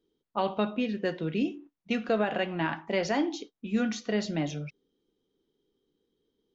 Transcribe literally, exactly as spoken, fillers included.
El Papir de Torí diu que va regnar tres anys i uns tres mesos.